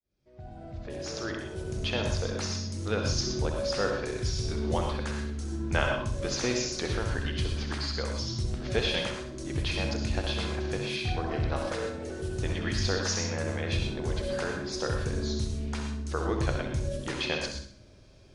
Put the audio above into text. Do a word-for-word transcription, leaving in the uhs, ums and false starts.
Phase three, chance phase. This, like the start phase, is one tick. Now, this phase is different for each of the three skills. For fishing, you have a chance of catching a fish or getting nothing. Then you restart the same animation in which occurred in the start phase. For woodcutting, you have a chance